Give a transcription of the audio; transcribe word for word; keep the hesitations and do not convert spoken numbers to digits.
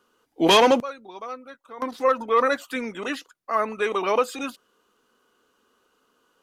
Welcome by Blabande Common for the next English and the Velocis